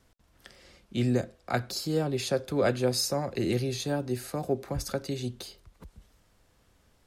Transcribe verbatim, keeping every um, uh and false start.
Ils acquièrent les châteaux adjacents et érigèrent des forts aux points stratégiques.